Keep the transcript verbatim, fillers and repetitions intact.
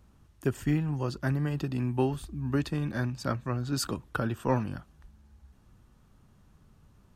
The film was animated in both Britain and San Francisco, California.